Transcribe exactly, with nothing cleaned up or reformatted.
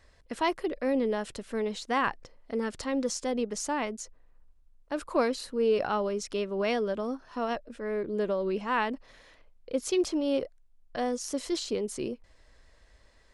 If I could earn enough to furnish that, and have time to study besides, of course, we always gave away a little, however little we had. It seemed to me a sufficiency.